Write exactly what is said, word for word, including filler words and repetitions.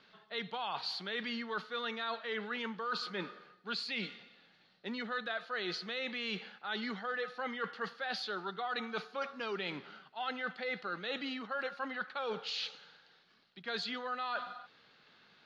a boss. Maybe you were filling out a reimbursement receipt and you heard that phrase. Maybe uh, you heard it from your professor regarding the footnoting on your paper. Maybe you heard it from your coach because you were not